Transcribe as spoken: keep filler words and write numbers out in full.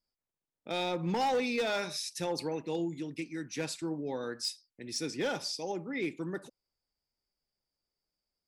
Uh, Molly uh, tells Relic, oh, you'll get your just rewards. And he says, yes, I'll agree. For McClure,